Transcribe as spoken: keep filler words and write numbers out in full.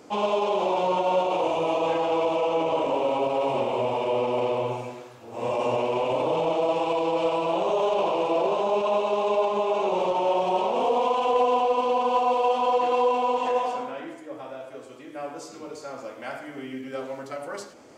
Listen to what it sounds like. Matthew, will you do that one more time for us?